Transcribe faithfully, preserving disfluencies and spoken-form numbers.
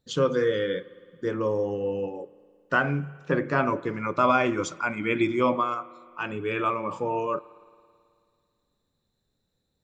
hecho de, de lo tan cercano que me notaba a ellos a nivel idioma, a nivel a lo mejor